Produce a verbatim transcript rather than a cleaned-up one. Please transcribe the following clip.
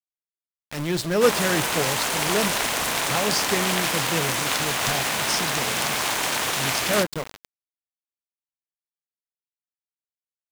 and use military force to limit Palestinians' ability to attack its civilians and its territory.